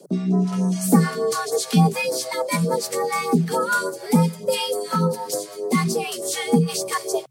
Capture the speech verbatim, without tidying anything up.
Sam możesz kiedyś nadepnąć daleko, lepiej pomóż, nadziei przynieść karcie.